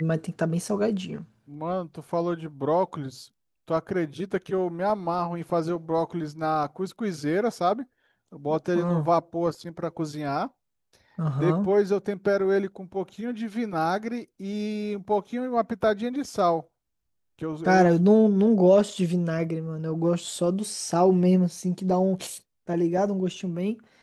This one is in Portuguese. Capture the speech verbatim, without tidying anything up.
Mas tem que estar bem salgadinho. Mano, tu falou de brócolis. Tu acredita que eu me amarro em fazer o brócolis na cuscuzeira, sabe? Eu boto ele no Ah, vapor assim pra cozinhar. Aham. Depois eu tempero ele com um pouquinho de vinagre e um pouquinho, uma pitadinha de sal. Que eu, eu Cara, eu uso. não, não gosto de vinagre, mano. Eu gosto só do sal mesmo, assim, que dá um, tá ligado? Um gostinho bem.